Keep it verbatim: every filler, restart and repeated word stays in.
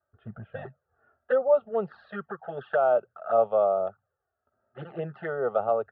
cheapest shot. There was one super cool shot of uh, the interior of a helicopter.